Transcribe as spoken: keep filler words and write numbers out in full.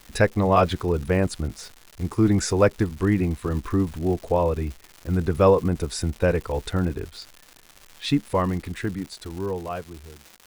technological advancements, including selective breeding for improved wool quality and the development of synthetic alternatives. Sheep farming contributes to rural livelihood.